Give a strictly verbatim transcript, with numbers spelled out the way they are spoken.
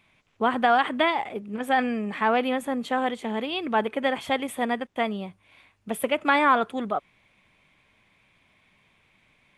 واحدة واحدة، مثلا حوالي مثلا شهر شهرين، بعد كده راح شال لي سندات تانية، بس جت معايا على طول بقى.